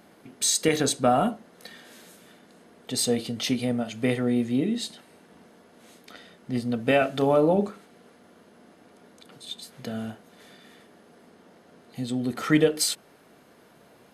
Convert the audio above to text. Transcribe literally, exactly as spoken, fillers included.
status bar, just so you can check how much battery you've used. There's an about dialogue. It's just uh, has all the credits.